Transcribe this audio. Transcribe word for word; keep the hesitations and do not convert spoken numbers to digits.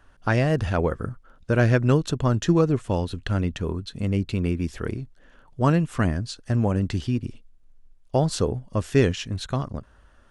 I add, however, that I have notes upon two other falls of tiny toads in eighteen eighty-three, one in France and one in Tahiti. Also, a fish in Scotland.